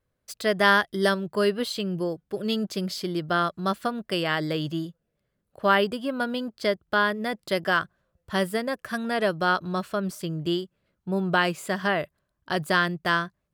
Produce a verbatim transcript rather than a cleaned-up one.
ꯃꯍꯥꯔꯥꯁꯇ꯭ꯔꯗ ꯂꯝꯀꯣꯏꯕꯁꯤꯡꯕꯨ ꯄꯨꯛꯅꯤꯡ ꯆꯤꯡꯁꯤꯜꯂꯤꯕ ꯃꯐꯝ ꯀꯌꯥ ꯂꯩꯔꯤ, ꯈ꯭ꯋꯥꯏꯗꯒꯤ ꯃꯃꯤꯡ ꯆꯠꯄ ꯅꯠꯇ꯭ꯔꯒ ꯐꯖꯅ ꯈꯪꯅꯔꯕ ꯃꯐꯝꯁꯤꯡꯗꯤ ꯃꯨꯝꯕꯥꯏ ꯁꯍꯔ, ꯑꯖꯥꯟꯇꯥ